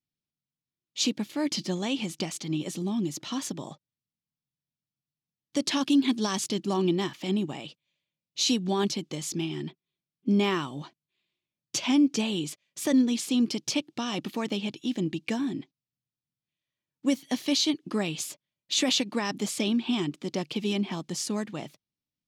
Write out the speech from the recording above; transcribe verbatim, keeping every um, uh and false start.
She preferred to delay his destiny as long as possible. The talking had lasted long enough anyway. She wanted this man. Now. Ten days suddenly seemed to tick by before they had even begun. With efficient grace, Shresha grabbed the same hand the Dakivian held the sword with,